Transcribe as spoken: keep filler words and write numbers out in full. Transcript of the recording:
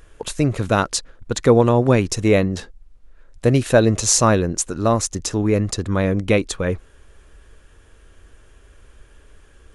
What think of that, but go on our way to the end. Then he fell into silence that lasted till we entered my own gateway.